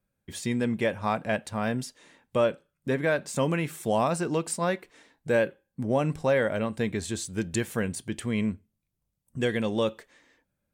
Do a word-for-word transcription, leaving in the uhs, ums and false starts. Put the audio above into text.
We've seen them get hot at times, but they've got so many flaws, it looks like, that one player, I don't think, is just the difference between they're going to look